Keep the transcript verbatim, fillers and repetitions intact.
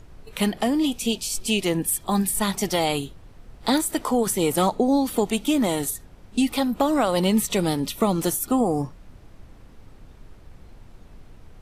can only teach students on Saturday. As the courses are all for beginners, you can borrow an instrument from the school.